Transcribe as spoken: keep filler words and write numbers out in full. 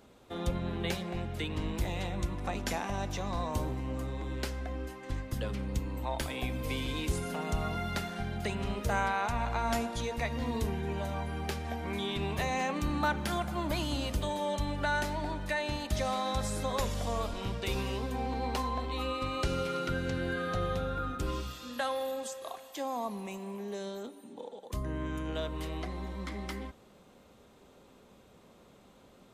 Nên tình em phải trả cho người, đừng hỏi vì sao tình ta ai chia cánh lòng. Nhìn em mắt ướt mi tuôn đắng cay cho số phận tình yêu. Đau xót cho mình lỡ một lần.